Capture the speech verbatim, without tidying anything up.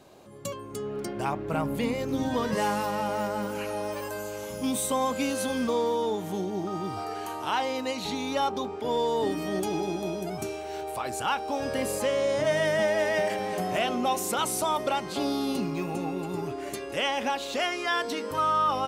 Dá pra ver no olhar um sorriso novo, a energia do povo faz acontecer. É nossa Sobradinho, terra cheia de glória.